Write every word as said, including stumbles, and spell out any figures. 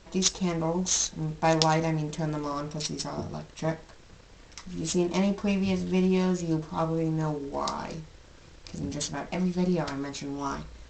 these candles, and by light I mean turn them on because these are electric. If you've seen any previous videos, you probably know why. Because in just about every video I mention why.